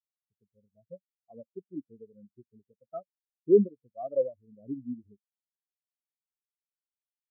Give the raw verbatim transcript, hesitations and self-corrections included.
போனதாக அவர் குற்றம் செய்தவர் என்று தீர்ப்பளிக்கப்பட்டார். சுதந்திரத்துக்கு ஆதரவாக இருந்த அறிவுஜீவிகள்